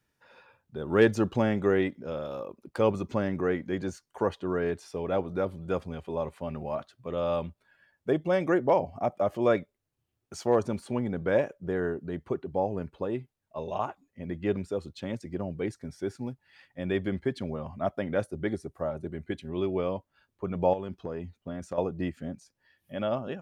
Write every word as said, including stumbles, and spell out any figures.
The Reds are playing great. Uh, the Cubs are playing great. They just crushed the Reds, so that was definitely definitely a lot of fun to watch. But um, they playing great ball. I, I feel like as far as them swinging the bat, they're they put the ball in play a lot, and they give themselves a chance to get on base consistently. And they've been pitching well. And I think that's the biggest surprise. They've been pitching really well, putting the ball in play, playing solid defense. And uh, yeah,